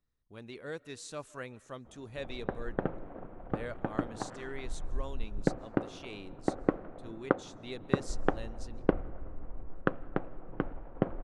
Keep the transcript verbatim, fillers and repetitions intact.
When the earth is suffering from too heavy a burden, there are mysterious groanings of the shades, to which the abyss lends an